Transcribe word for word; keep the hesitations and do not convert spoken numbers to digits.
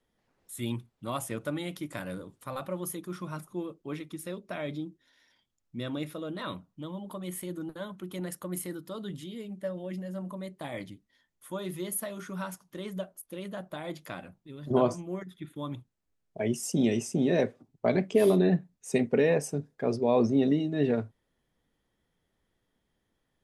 Sim. Nossa, eu também aqui, cara. Eu falar pra você que o churrasco hoje aqui saiu tarde, hein? Minha mãe falou: não, não vamos comer cedo, não, porque nós comemos cedo todo dia, então hoje nós vamos comer tarde. Foi ver, saiu o churrasco três da, três da tarde, cara. Eu já tava Nossa, morto de fome. aí sim, aí sim, é. Vai naquela, né? Sem pressa, casualzinho ali, né? Já.